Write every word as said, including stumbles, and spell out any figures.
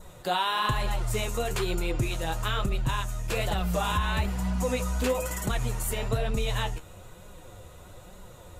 Cai, sempre di minha vida a mim a que da vai. Comigo, mati sempre minha